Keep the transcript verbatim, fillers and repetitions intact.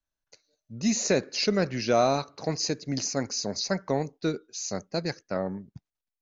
dix-sept chemin du Jard, trente-sept mille cinq cent cinquante Saint-Avertin